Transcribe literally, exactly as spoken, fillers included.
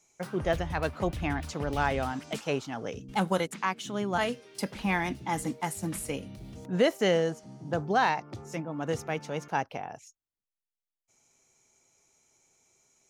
who doesn't have a co-parent to rely on occasionally, and what it's actually like to parent as an S M C. This is the Black Single Mothers by Choice podcast.